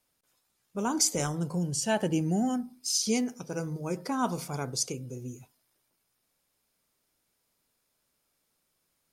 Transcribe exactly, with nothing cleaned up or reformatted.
Belangstellenden koenen saterdeitemoarn sjen oft der in moaie kavel foar har beskikber wie.